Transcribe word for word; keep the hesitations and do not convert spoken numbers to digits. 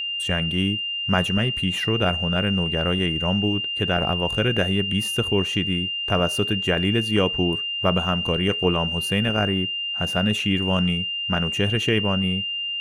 جنگی مجمعی پیشرو در هنر نوگرای ایران بود که در اواخر دهه بیست خورشیدی توسط جلیل ضیاپور و به همکاری غلام حسین غریب، حسن شیروانی، منوچهر شیبانی